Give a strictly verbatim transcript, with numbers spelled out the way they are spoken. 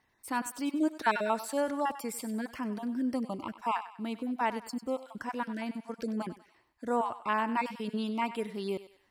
सानस्रिनो ट्राकआवसो रुवाथि सोंनो थांदों होन्दोंमोन आफा मैगं बारिथिंबो ओंखारलांनाय नुहुरदोंमोन र' आ नायहैनि नागिरहैयो